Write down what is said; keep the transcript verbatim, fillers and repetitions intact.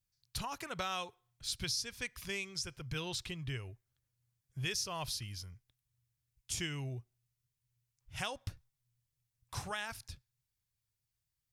talking about specific things that the Bills can do this offseason to help craft